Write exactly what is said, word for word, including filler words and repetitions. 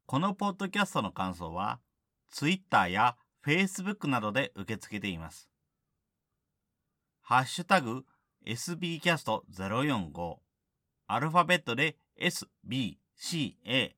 このポッドキャストの感想は、Twitter や Facebook などで受け付けています。ハッシュタグ エスビーキャストゼロよんご、アルファベットで エスビーシーエー